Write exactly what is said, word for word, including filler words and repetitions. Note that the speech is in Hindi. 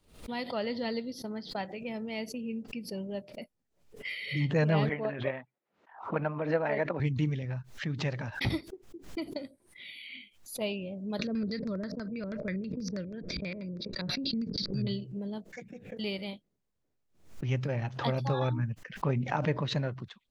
हमारे कॉलेज वाले भी समझ पाते कि हमें ऐसी हिंट की जरूरत है देते हैं ना, वो यार हिंट बहुत। देते हैं। वो नंबर जब आएगा तो वो हिंट ही मिलेगा फ्यूचर का। सही है, मतलब मुझे थोड़ा सा भी और पढ़ने की जरूरत है, मुझे काफी हिंट मिल मतलब ले रहे हैं। ये तो है यार, थोड़ा तो अच्छा। और मेहनत कर। कोई नहीं, आप एक क्वेश्चन और पूछो।